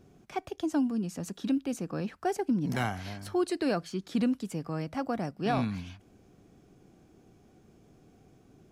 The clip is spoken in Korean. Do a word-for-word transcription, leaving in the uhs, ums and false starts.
카테킨 성분이 있어서 기름때 제거에 효과적입니다. 네. 소주도 역시 기름기 제거에 탁월하고요. 음.